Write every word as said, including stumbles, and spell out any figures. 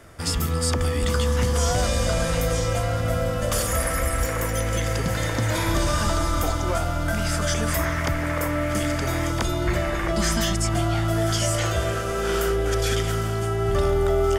Осмелился поверить.